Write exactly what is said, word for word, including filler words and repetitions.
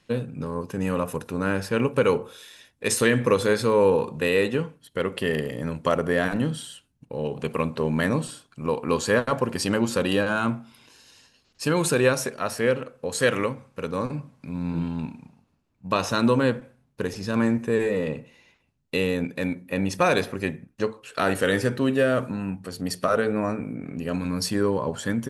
Eh, No he tenido la fortuna de hacerlo, pero estoy en proceso de ello. Espero que en un par de años o de pronto menos lo, lo sea, porque sí me gustaría, sí me gustaría hace- hacer o serlo, perdón, mm, basándome precisamente en, en- en mis padres, porque yo, a diferencia tuya, mm, pues mis padres no han, digamos, no han sido ausentes.